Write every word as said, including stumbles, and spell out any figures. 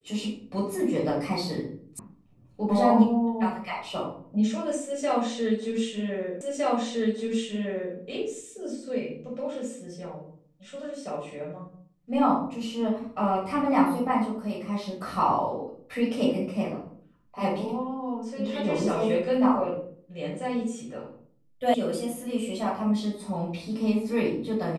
就是不自觉的开始，我不知道你有这样的哦，感受。你说的私校是就是私校是就是诶，四岁不都是私校吗？你说的是小学吗？没有，就是呃，他们两岁半就可以开始考 Pre K 跟 K 了，还有 P K，哦，所以就是它就是小有一些学跟那个连在一起的。对，有一些私立学校他们是从 P K three 就等于。